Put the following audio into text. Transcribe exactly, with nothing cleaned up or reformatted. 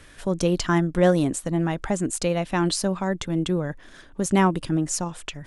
full daytime brilliance that in my present state I found so hard to endure, was now becoming softer.